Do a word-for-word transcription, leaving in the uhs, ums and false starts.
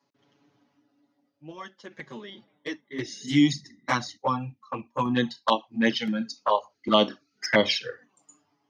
More typically, it is used as one component of measurement of blood pressure.